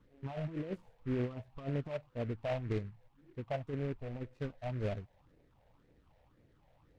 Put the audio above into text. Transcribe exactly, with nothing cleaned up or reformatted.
Nonetheless, he was qualified for the time being to continue to lecture and write.